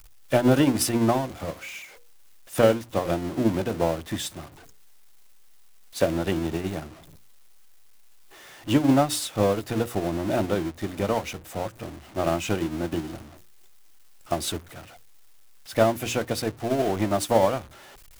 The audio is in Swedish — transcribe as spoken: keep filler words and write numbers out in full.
En ringsignal hörs, följt av en omedelbar tystnad. Sen ringer det igen. Jonas hör telefonen ända ut till garageuppfarten när han kör in med bilen. Han suckar. Ska han försöka sig på och hinna svara?